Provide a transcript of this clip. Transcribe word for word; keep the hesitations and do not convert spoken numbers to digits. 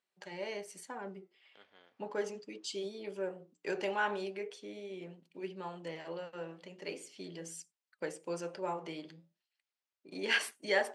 acontece, sabe. Uhum. Uma coisa intuitiva. Eu tenho uma amiga que o irmão dela tem três filhas com a esposa atual dele. E as e as